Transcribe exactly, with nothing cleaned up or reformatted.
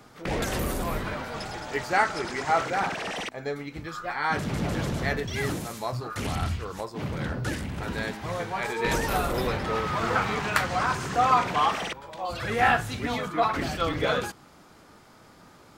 Exactly, we have that. And then you can just add, you can just edit in a muzzle flash or a muzzle flare, and then you can edit in a bullet going through. Last stock, oh, yes, he killed the so good.